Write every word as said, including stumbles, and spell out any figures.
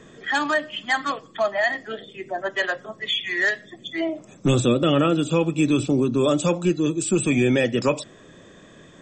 他们今年都同样的都是那个在了都是学是不是？那说当然是差不多都送过多，按差不多都叔叔原来的。